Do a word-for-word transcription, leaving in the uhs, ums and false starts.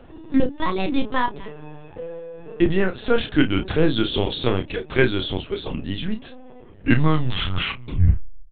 Le palais des papes. Eh bien, sache que de treize cent cinq à treize cent soixante-dix-huit, et même jusqu'à